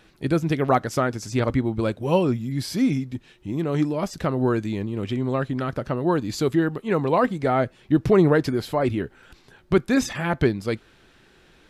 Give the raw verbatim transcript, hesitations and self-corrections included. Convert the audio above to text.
it doesn't take a rocket scientist to see how people will be like, well, you see, he, you know, he lost to Conor Worthy, and, you know, Jamie Mullarkey knocked out Conor Worthy. So if you're, you know, Mullarkey guy, you're pointing right to this fight here. But this happens. Like,